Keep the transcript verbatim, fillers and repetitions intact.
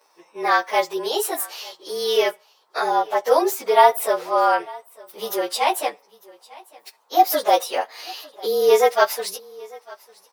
на каждый месяц и а, потом собираться в видеочате и обсуждать ее. И из этого обсуждения